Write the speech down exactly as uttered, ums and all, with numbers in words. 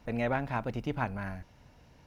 เป็นไงบ้างครับอาทิตย์ที่ผ่านมา